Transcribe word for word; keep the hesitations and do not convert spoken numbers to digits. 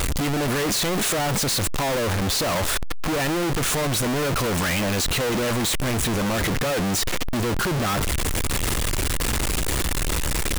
Even the great Saint Francis of Paula himself, who annually performs the miracle of rain and is carried every spring through the market gardens, either could not